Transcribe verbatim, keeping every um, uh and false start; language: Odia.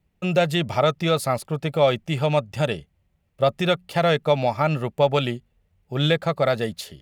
ତୀରନ୍ଦାଜୀ ଭାରତୀୟ ସାଂସ୍କୃତିକ ଐତିହ୍ୟ ମଧ୍ୟରେ ପ୍ରତିରକ୍ଷାର ଏକ ମହାନ ରୂପ ବୋଲି ଉଲ୍ଲେଖ କରାଯାଇଛି ।